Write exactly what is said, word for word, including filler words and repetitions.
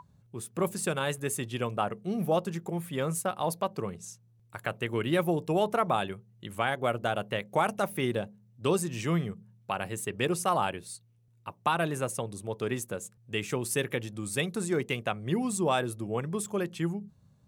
Os profissionais decidiram dar um voto de confiança aos patrões. A categoria voltou ao trabalho e vai aguardar até quarta-feira, doze de junho, para receber os salários. A paralisação dos motoristas deixou cerca de duzentos e oitenta mil usuários do ônibus coletivo